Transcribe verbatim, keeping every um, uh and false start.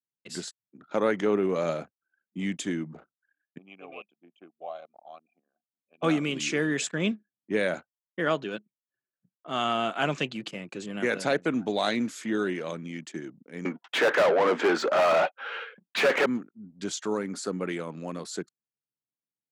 Just how do I go to uh, YouTube? And you know what to do too. Why I'm on here. Oh, you mean share your screen? Yeah. Here, I'll do it. Uh, I don't think you can because you're not. Yeah, type in Blind Fury on YouTube and check out one of his. Uh, check him destroying somebody on one oh six.